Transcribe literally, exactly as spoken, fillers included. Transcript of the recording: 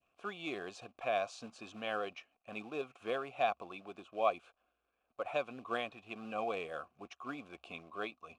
Three years had passed since his marriage, and he lived very happily with his wife. But heaven granted him no heir, which grieved the king greatly.